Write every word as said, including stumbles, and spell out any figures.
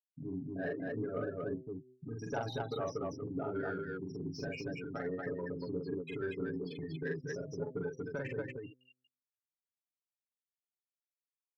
With disaster, but also also other sessions and by by also the church or the church, that's especially